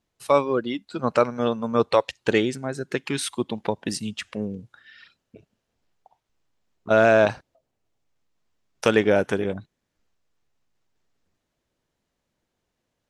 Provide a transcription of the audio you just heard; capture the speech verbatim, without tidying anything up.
favorito, não tá no meu, no meu top três, mas até que eu escuto um popzinho, tipo um. É, tô ligado, tô ligado.